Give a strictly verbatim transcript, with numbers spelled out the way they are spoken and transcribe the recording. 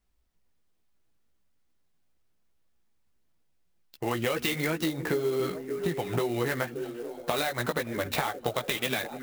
โอ้เยอะจริงเยอะจริงคือที่ผมดูใช่ไหมตอนแรกมันก็เป็นเหมือนฉากปกตินี่แหละ